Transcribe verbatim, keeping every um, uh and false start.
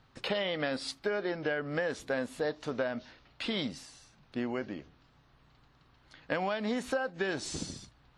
came and stood in their midst and said to them, "Peace be with you." And when he said this,